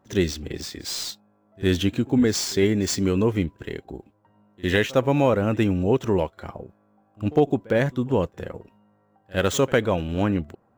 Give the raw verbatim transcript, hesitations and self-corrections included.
três meses, desde que comecei nesse meu novo emprego, e já estava morando em um outro local, um pouco perto do hotel. Era só pegar um ônibus